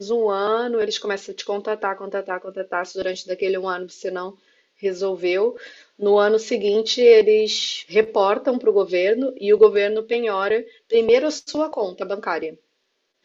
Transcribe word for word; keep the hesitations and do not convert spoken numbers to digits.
um ano, eles começam a te contatar, contatar, contatar, se durante daquele um ano você não resolveu. No ano seguinte, eles reportam para o governo e o governo penhora primeiro a sua conta bancária.